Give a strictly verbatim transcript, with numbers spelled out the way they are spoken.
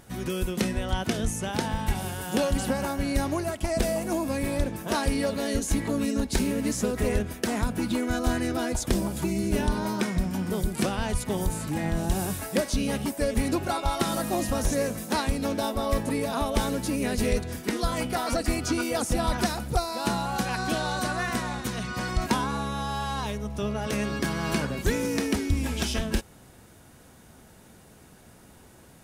O doido vendo ela dançar. Vou esperar minha mulher querer no banheiro, aí eu ganho cinco minutinhos de solteiro. É rapidinho, ela nem vai desconfiar. Não vai desconfiar. Eu tinha que ter vindo pra balada com os parceiros, aí não dava outra, ia rolar, não tinha jeito. E lá em casa a gente ia se acabar. Ai, não tô valendo nada.